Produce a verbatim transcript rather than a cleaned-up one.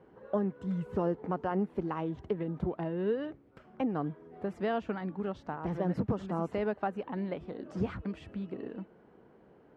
Und die sollte man dann vielleicht eventuell ändern. Das wäre schon ein guter Start. Das wäre ein super Start. Wenn man sich selber quasi anlächelt. Ja. Im Spiegel.